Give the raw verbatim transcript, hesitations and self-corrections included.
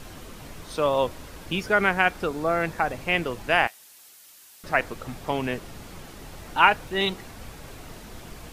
So he's gonna have to learn how to handle that type of component. I think